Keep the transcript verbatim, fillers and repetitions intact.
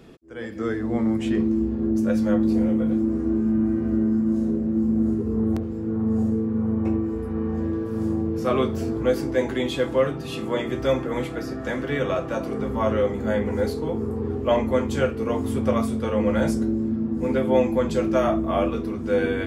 trei, doi, unu și... Stai să mai am puțin repede. Salut! Noi suntem Green Shepherd și vă invităm pe unsprezece septembrie la Teatrul de Vară Mihai Eminescu la un concert rock o sută la sută românesc, unde vom concerta alături de